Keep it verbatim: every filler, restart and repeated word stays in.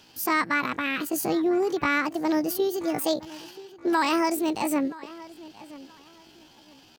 så var der bare, altså så judede de bare, og det var noget af det sygeste, de havde set. Hvor jeg havde det sådan lidt, altså...